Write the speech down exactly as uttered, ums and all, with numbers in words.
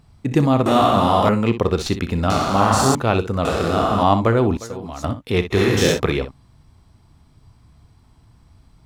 വൈവിധ്യമാർന്ന മാമ്പഴങ്ങൾ പ്രദർശിപ്പിക്കുന്ന മൺസൂൺ കാലത്ത് നടക്കുന്ന മാമ്പഴ ഉത്സവമാണ് ഏറ്റവും ജനപ്രിയം.